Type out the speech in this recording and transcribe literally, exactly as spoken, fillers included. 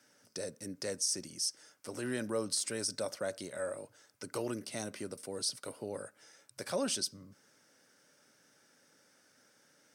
dead in dead cities. Valyrian roads stray as a Dothraki arrow. The golden canopy of the forest of Cahor. The colors just...